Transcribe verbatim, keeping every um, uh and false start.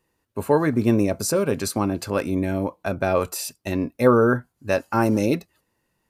Before we begin the episode, I just wanted to let you know about an error that I made.